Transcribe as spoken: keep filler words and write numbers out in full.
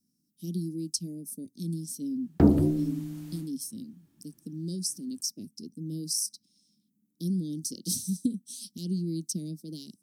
How do you read tarot for anything? I mean, anything. Like the most unexpected, the most unwanted. How do you read tarot for that?